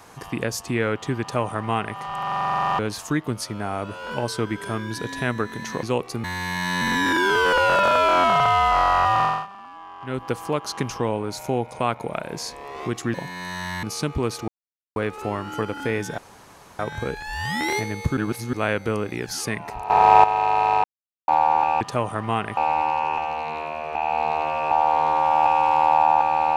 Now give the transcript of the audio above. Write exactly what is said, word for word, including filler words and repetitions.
the S T O to the telharmonic. The frequency knob also becomes a timbre control. Results in Note the flux control is full clockwise, which results in the simplest waveform for the phase output and improves reliability of sync. The telharmonic